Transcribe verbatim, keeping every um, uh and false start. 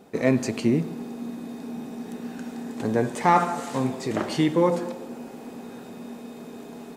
the Enter key, and then tap onto the keyboard